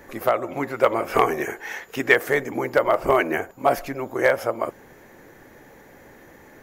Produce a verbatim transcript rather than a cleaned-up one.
que fala muito da Amazônia, que defende muito a Amazônia, mas que não conhece a Amazônia.